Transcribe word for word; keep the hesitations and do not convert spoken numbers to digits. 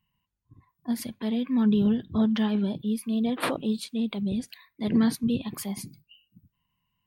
A separate module or driver is needed for each database that must be accessed.